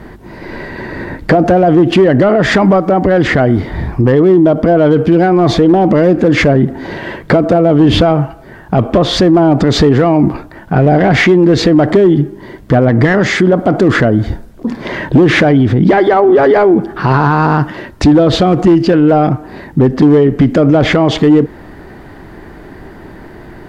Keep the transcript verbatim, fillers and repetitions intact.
Quand elle a vécu à Gorge-Chambertin après le chai. Ben oui, mais après, elle n'avait plus rien dans ses mains, après, elle était le chai. Quand elle a vu ça, elle pose ses mains entre ses jambes, elle arrache une de ses maqueuilles, puis elle la garche sur la patte au chai. Le chai, il fait ya-yaou, ya-yaou. Ah, tu l'as senti, tu l'as. Mais tu vois, puis tu as de la chance qu'il y ait.